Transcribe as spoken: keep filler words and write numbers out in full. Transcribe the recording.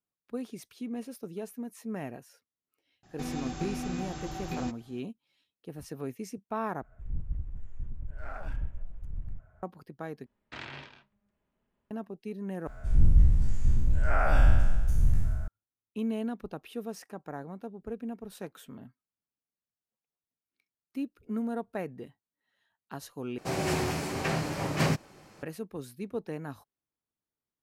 που έχεις πιει μέσα στο διάστημα της ημέρας. Χρησιμοποίησε μια τέτοια εφαρμογή και θα σε βοηθήσει πάρα που χτυπάει το ένα ποτήρι νερό. Είναι ένα από τα πιο βασικά πράγματα που πρέπει να προσέξουμε. Tip νούμερο πέντε. Ασχολείσαι. Βρες οπωσδήποτε ένα